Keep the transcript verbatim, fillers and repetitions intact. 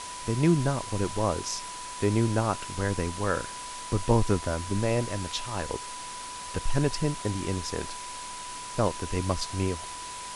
They knew not what it was, they knew not where they were, but both of them, the man and the child, the penitent and the innocent, felt that they must kneel.